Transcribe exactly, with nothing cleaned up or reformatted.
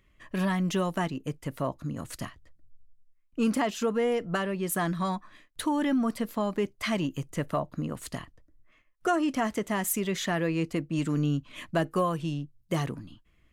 رنجاوری اتفاق می‌افتد. این تجربه برای زنها طور متفاوت تری اتفاق می‌افتد. گاهی تحت تأثیر شرایط بیرونی و گاهی درونی.